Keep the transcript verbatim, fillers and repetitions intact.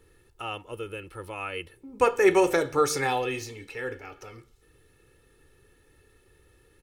um, other than provide. But they both had personalities, and you cared about them.